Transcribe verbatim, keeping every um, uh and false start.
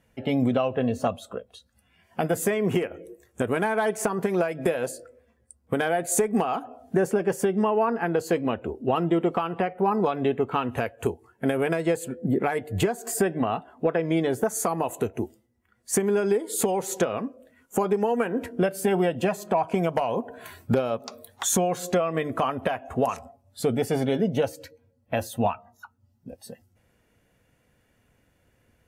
writing without any subscripts. And the same here, that when I write something like this, when I write sigma, there's like a sigma one and a sigma two. One due to contact one, one due to contact two. And when I just write just sigma, what I mean is the sum of the two. Similarly, source term. For the moment, let's say we are just talking about the source term in contact one. So this is really just S one, let's say.